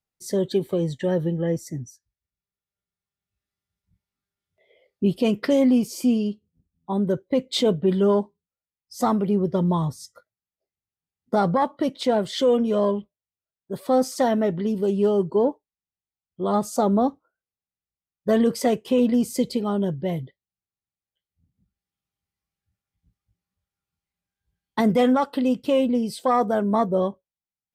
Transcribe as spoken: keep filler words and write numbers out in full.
searching for his driving license. You can clearly see on the picture below somebody with a mask. The above picture I've shown you all the first time, I believe a year ago, last summer. That looks like Kaylee sitting on a bed. And then luckily Kaylee's father and mother